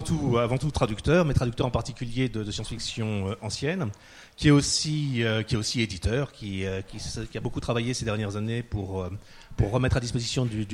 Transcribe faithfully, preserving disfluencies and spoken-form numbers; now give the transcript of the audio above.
tout, avant tout traducteur, mais traducteur en particulier de, de science-fiction euh, ancienne, qui est aussi, euh, qui est aussi éditeur, qui, euh, qui, qui a beaucoup travaillé ces dernières années pour, euh, pour remettre à disposition du, du